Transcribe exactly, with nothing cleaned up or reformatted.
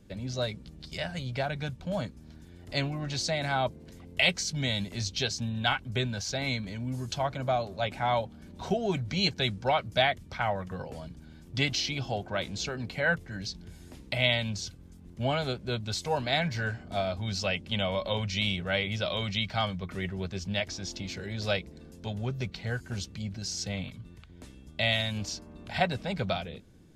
And he's like, yeah, you got a good point. And we were just saying how X-Men is just not been the same. And we were talking about like how cool it would be if they brought back Power Girl and did She-Hulk right and certain characters. And one of the, the, the store manager, uh, who's like, you know, an O G, right? He's an O G comic book reader with his Nexus t-shirt. He was like, but would the characters be the same? And I had to think about it.